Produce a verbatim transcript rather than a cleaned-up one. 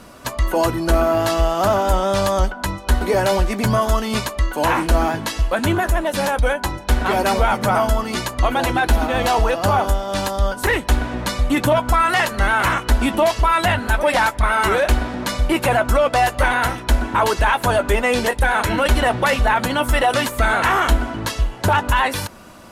For the night, girl, I want you to be my honey. For the night, but me, my kind of celebrate. Girl, I want you to be my honey. Oh, my name is today, you wake up. See, you talk my let now. You talk my let now. Go yak man. You get a blow better. I would die for your penny in the time. No, you get a bite. I mean, no fit at least. Fat eyes.